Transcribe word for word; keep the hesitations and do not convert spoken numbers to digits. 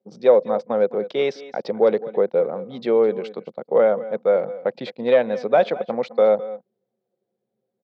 сделать на основе этого кейс, а тем более какое-то там видео или что-то такое, это практически нереальная задача, потому что